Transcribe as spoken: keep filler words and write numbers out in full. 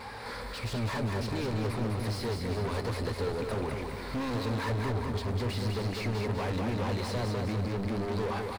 كيفاش نحدد شنو اللي يكون في السياسه اللي هو هدف الاول لازم نحددوه باش ما نجيوش زيد نمشيو نضربوا على اليمين وعلى اليسار ما بين بدون وضوح.